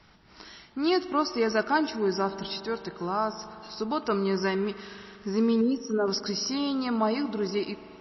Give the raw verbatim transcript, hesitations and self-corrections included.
Нет, просто я заканчиваю завтра четвертый класс. В субботу мне заме... замениться на воскресенье моих друзей и